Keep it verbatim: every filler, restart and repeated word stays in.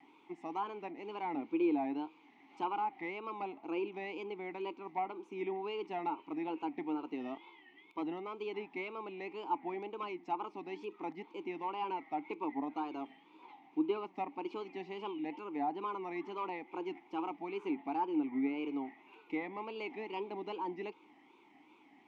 സദാനന്ദൻ എന്നിവരാണ് പിടിയിലായത്. Chavara, K M M L, railway എന്നിവയുടെ ലെറ്റർ പാടും സീലും ഉപയോഗിച്ചാണ് പ്രതികൾ തട്ടിപ്പ് നടത്തിയത്. പതിനൊന്നാം തീയതി കെ എം എം എല്ലിലേക്ക് അപ്പോയിന്റ്മെന്റുമായി ചവറ സ്വദേശി പ്രജിത്ത് എത്തിയതോടെയാണ് തട്ടിപ്പ് പുറത്തായത്. ഉദ്യോഗസ്ഥർ പരിശോധിച്ച ശേഷം ലെറ്റർ വ്യാജമാണെന്ന് അറിയിച്ചതോടെ പ്രജിത്ത് ചവറ പോലീസിൽ പരാതി നൽകുകയായിരുന്നു. കെ എം എം എല്ലിലേക്ക് രണ്ട് മുതൽ അഞ്ച് ലക്ഷം